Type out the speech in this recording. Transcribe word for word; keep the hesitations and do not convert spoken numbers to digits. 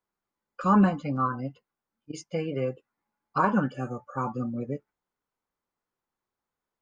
Commenting on it, he stated, "I don't have a problem with it".